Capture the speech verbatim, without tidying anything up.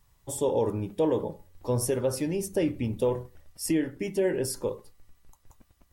ornitólogo, conservacionista y pintor Sir Peter Scott.